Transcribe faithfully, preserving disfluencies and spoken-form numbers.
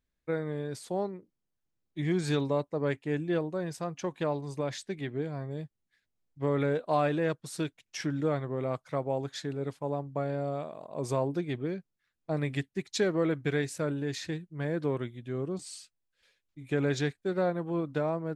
Yani son yüz yılda, hatta belki elli yılda insan çok yalnızlaştı gibi, hani böyle aile yapısı küçüldü, hani böyle akrabalık şeyleri falan bayağı azaldı gibi. Hani gittikçe böyle bireyselleşmeye doğru gidiyoruz. Gelecekte de hani bu devam